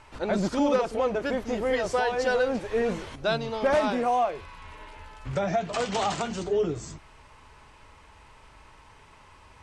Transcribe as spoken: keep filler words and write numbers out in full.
And, and the school that's won the fifty freestyle challenge is Danny Dandy High. They had over a hundred orders.